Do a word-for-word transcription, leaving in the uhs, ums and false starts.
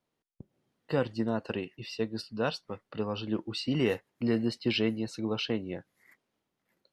Координаторы и все государства приложили усилия для достижения соглашения.